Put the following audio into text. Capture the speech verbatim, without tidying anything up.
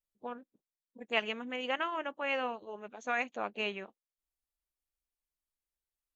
por, porque alguien más me diga, no, no puedo, o me pasó esto o aquello.